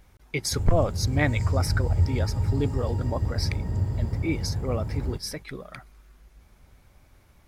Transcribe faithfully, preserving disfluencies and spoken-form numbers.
It supports many classical ideas of liberal democracy and is relatively secular.